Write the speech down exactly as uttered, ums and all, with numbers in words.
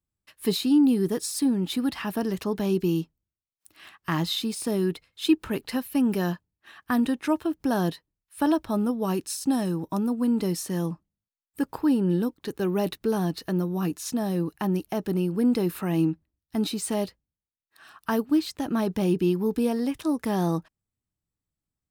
for she knew that soon she would have a little baby. As she sewed, she pricked her finger, and a drop of blood fell upon the white snow on the window-sill. The Queen looked at the red blood and the white snow and the ebony window frame, and she said, "I wish that my baby will be a little girl